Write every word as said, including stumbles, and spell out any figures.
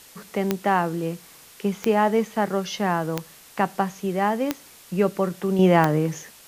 sustentable que se ha desarrollado capacidades y oportunidades.